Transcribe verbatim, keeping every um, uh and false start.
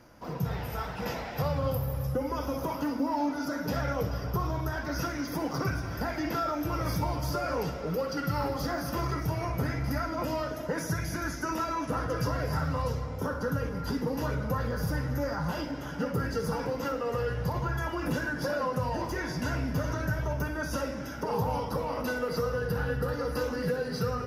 Hello, the motherfucking world is a ghetto. Full of magazines, full clips, heavy metal with a smoke settle. What you know, just looking for a pink yellow one. It's six inch stilettos, Doctor Dre, hello. Percolating, keep them waiting while you're sitting there hating. Your bitches hyperventilate, hoping that we hit a jail no. You just named cause I never been the same. But hardcore, man, I said they can't bring affiliation.